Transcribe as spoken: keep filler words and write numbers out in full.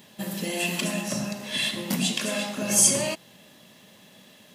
Все